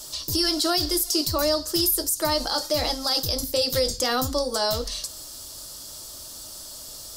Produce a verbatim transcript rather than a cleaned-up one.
If you enjoyed this tutorial, please subscribe up there and like and favorite down below.